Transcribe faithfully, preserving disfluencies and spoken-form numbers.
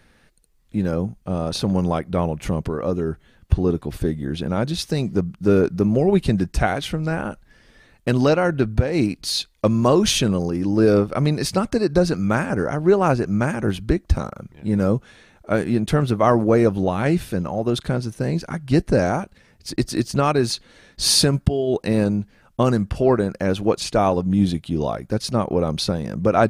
you know, uh, someone like Donald Trump or other political figures. And I just think the, the, the more we can detach from that and let our debates emotionally live. I mean, it's not that it doesn't matter. I realize it matters big time, yeah. you know, uh, in terms of our way of life and all those kinds of things. I get that. It's, it's, it's not as simple and unimportant as what style of music you like. That's not what I'm saying. But I,